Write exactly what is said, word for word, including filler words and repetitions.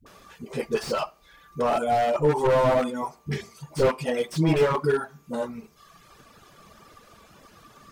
you pick this up. But uh, overall, you know, it's okay. It's mediocre. Um,